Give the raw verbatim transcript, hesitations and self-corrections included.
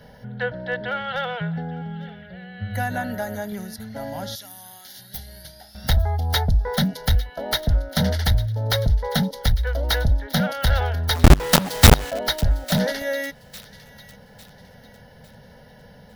Kalandanya Music Promotion.